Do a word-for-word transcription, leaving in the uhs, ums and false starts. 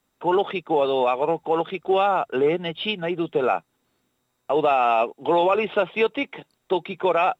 ekologikoa edo agroekologikoa lehen etxi nahi dutela. Hau da, globalizaziotik tokikora